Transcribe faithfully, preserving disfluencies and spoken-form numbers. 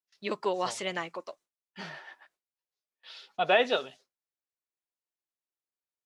欲を忘れないこと。まあ大事よね。